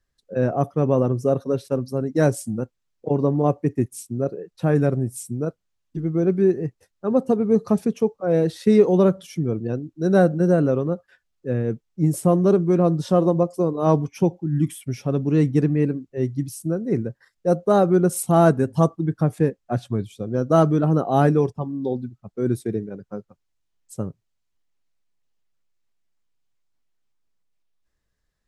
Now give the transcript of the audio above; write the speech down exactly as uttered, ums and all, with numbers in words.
E, akrabalarımız, arkadaşlarımız hani gelsinler. Orada muhabbet etsinler. e, Çaylarını içsinler gibi böyle bir e, ama tabii böyle kafe çok e, şey olarak düşünmüyorum. Yani ne der, ne derler ona? E, insanların böyle hani dışarıdan baktığı zaman aa bu çok lüksmüş. Hani buraya girmeyelim e, gibisinden değil de ya daha böyle sade, tatlı bir kafe açmayı düşünüyorum. Yani daha böyle hani aile ortamının olduğu bir kafe öyle söyleyeyim yani kanka sana.